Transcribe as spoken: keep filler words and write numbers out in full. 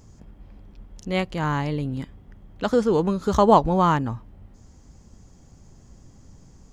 แยกย้ายอะไรเงี้ยแล้วคือรู้สึกว่ามึงคือเขาบอกเมื่อวานเนาะ